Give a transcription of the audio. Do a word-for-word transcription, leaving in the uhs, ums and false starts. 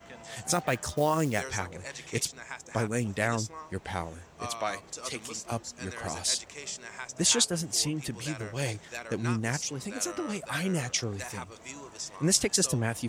It's not by clawing at power. It's by laying down your power. It's by taking up your cross. This just doesn't seem to be the way that we naturally think. It's not the way I naturally think. And this takes us to Matthew